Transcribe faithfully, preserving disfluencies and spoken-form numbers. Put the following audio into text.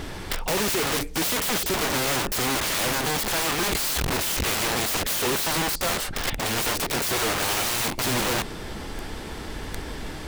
All these, the, the Sixers typically aren't doing all of those kind of leaps, which is all these like sources and stuff, and you have to consider how many people